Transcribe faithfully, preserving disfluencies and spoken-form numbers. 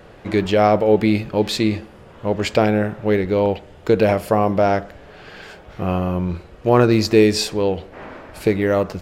Good job, Obi, Opsi, Obersteiner. Way to go. Good to have Fromm back. Um, one of these days we'll figure out the